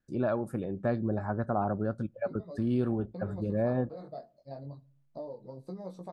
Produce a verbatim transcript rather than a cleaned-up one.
تقيلة قوي في الإنتاج، من الحاجات العربيات اللي هي فيلم بتطير مصروف فيلم مصروف والتفجيرات. خلي بالك بقى يعني ما اه هو فيلم مصروف